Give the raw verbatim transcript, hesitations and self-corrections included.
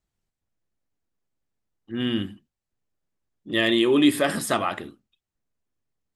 امم يعني قولي في اخر سبعه كده.